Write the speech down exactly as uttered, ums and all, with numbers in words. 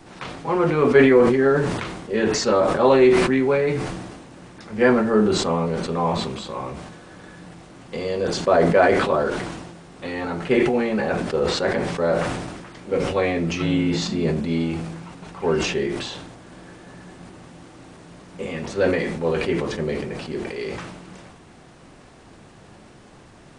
I'm going to do a video here. It's uh, L A Freeway. If you haven't heard the song, it's an awesome song. And it's by Guy Clark. And I'm capoing at the second fret. I've been playing G, C, and D chord shapes. And so that may, well, the capo's going to make it in the key of A.